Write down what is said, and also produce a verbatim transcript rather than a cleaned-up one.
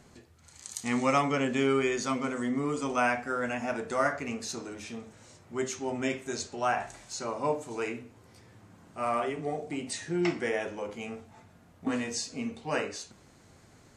And what I'm going to do is I'm going to remove the lacquer, and I have a darkening solution which will make this black. So hopefully uh, it won't be too bad looking when it's in place.